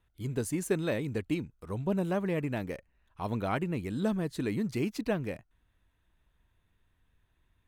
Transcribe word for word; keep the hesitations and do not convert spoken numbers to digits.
இந்த சீசன்ல இந்த டீம் ரொம்ப நல்லா விளையாடினாங்க. அவங்க ஆடின எல்லா மேட்ச்லயும் ஜெயிச்சிட்டாங்க.